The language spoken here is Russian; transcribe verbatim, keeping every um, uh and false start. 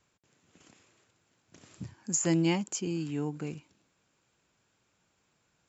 занятие йогой